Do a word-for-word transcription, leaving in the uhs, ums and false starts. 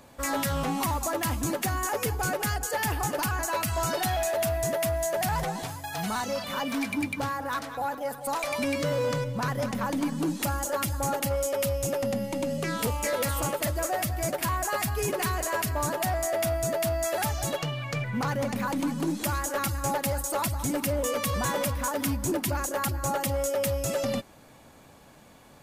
अब नहीं जाई बना चाहे भाड़ा पड़े मारे खाली गुब्बारा पड़े सखी रे मारे खाली गुब्बारा पड़े सत्य जबे के खाड़ा किनारा पड़े मारे खाली गुब्बारा पड़े सखी रे मारे खाली गुब्बारा पड़े।